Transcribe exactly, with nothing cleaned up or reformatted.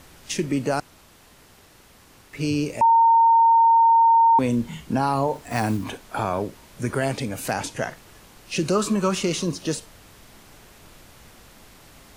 should be done. P between now and uh, the granting of fast track. Should those negotiations just